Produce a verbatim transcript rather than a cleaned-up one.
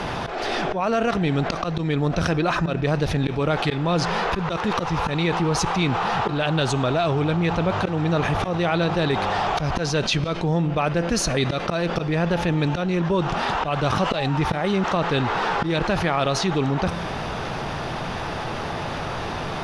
وعلى الرغم من تقدم المنتخب الأحمر بهدف لبوراك يلماز في الدقيقة الثانية وستين، إلا أن زملائه لم يتمكنوا من الحفاظ على ذلك، فاهتزت شباكهم بعد تسع دقائق بهدف من دانيال بود بعد خطأ دفاعي قاتل، ليرتفع رصيد المنتخب